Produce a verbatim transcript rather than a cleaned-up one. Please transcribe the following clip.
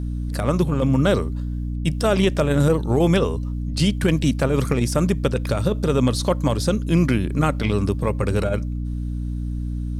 கலந்து கொள்ள முன்னர் இத்தாலிய தலைநகர் ரோமில் ஜி டுவெண்டி தலைவர்களை சந்திப்பதற்காக பிரதமர் ஸ்காட் மாரிசன் இன்று நாட்டிலிருந்து புறப்படுகிறார்.